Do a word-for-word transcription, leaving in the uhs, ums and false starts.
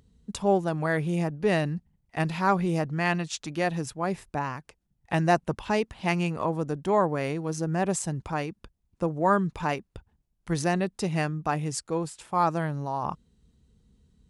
told them where he had been and how he had managed to get his wife back, and that the pipe hanging over the doorway was a medicine pipe, the worm pipe, presented to him by his ghost father-in-law.